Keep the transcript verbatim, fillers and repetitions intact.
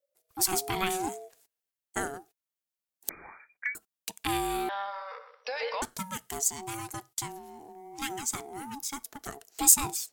Och sen spela in. Mm. Det har ju gått en vecka sedan. Det har gått länge sedan. Nu har vi inte sett på ett tag. Precis.